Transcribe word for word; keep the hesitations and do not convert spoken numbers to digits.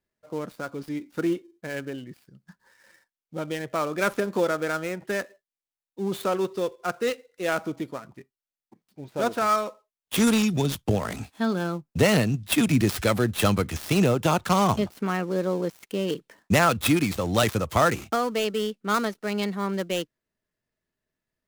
corsa così free è bellissimo. Va bene Paolo, grazie ancora veramente, un saluto a te e a tutti quanti. Un saluto. Ciao ciao. Judy was boring. Hello. Then Judy discovered Chumba Casino dot com. It's my little escape. Now Judy's the life of the party. Oh baby, mama's bringing home the bacon.